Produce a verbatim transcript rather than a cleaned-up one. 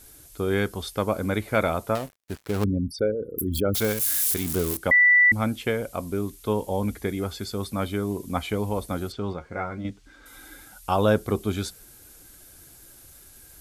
To je postava Emericha Ratha, českého Němce, lyžaře, který byl kamarádem Hanče a byl to on, který vlastně se ho snažil, našel ho a snažil se ho zachránit, ale protože